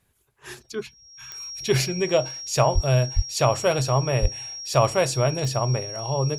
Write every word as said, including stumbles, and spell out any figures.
就是就是那个小呃小帅和小美，小帅喜欢那个小美，然后那